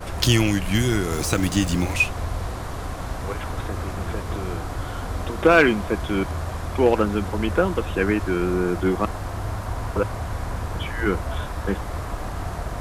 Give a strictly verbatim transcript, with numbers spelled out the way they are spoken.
qui ont eu lieu euh, samedi et dimanche. Ouais, je crois que c'était une fête euh, totale, une fête euh, sport dans un premier temps, parce qu'il y avait de, de grands...